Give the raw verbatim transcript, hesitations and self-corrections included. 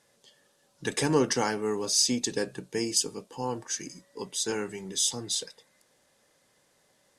The camel-driver was seated at the base of a palm tree, observing the sunset.